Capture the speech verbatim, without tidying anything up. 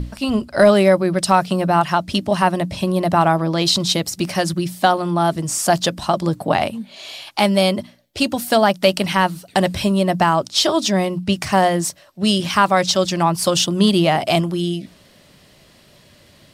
Earlier, we were talking about how people have an opinion about our relationships because we fell in love in such a public way. And then people feel like they can have an opinion about children because we have our children on social media and we